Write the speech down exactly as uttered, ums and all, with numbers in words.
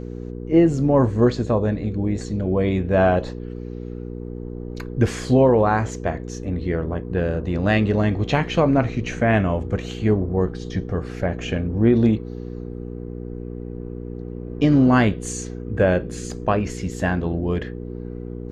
is more versatile than Egoist in a way that the floral aspects in here, like the the ylang ylang, which actually I'm not a huge fan of, but here works to perfection, really enlights that spicy sandalwood.